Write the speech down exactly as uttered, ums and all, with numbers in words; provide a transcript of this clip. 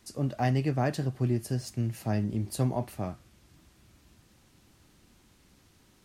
und einige weitere Polizisten fallen ihm zum Opfer.